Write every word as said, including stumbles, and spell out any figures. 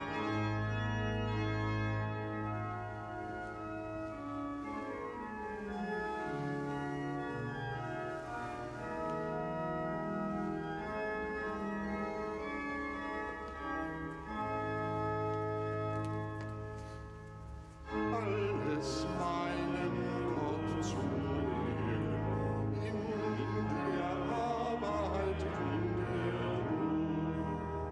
Alles meinem Gott zu Ehren, in der Arbeit, in der Ruhe.